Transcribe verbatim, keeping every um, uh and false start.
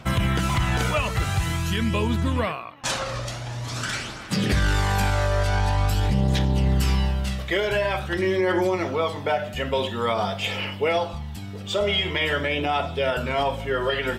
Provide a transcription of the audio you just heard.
Welcome to Jimbo's Garage. Good afternoon, everyone, and welcome back to Jimbo's Garage. Well, some of you may or may not uh, know, if you're a regular